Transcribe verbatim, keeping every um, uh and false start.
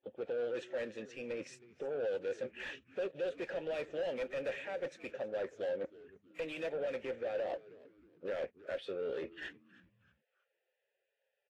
with all his friends and teammates through all this, and th those become lifelong, and, and the habits become lifelong, and you never want to give that up. Right, absolutely.